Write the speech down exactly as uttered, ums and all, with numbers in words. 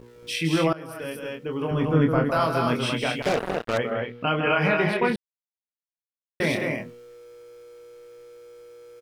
she realized that, that there was only thirty-five thousand, like she got cut, right? right? And I, I had to explain.